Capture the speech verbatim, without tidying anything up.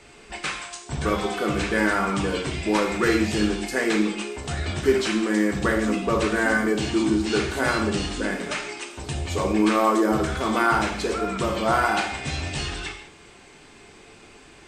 Brother coming down, the boy Ray's Entertainment, Picture Man, bringing the brother down there to do this little comedy thing. So I want all y'all to come out and check the brother out.